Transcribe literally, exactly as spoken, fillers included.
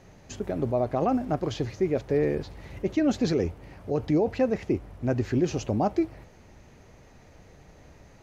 του και αν τον παρακαλάνε να προσευχηθεί για αυτές. Εκείνος της λέει ότι όποια δεχτεί να τη φιλήσω στο μάτι,